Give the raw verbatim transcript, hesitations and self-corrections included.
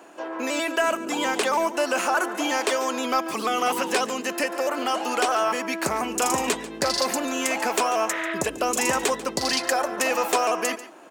नी डरदियां क्यों दिल हरदियां क्यों नी मैं फुलाना सजा दूं जिथे तुरना तुरा बेबी calm down कतों हुन्नी खफा जट्टां दे आ पुत्त पूरी कर दे वफा बेबी